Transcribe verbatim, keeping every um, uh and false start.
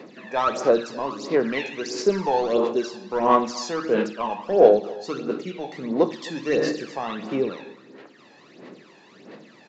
God said to Moses, here, make the symbol of this bronze serpent on a pole so that the people can look to this to find healing.